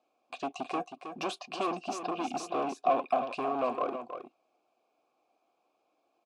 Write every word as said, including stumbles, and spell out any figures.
Critica, ĝuste kiel historiistoj aŭ arkeologoj.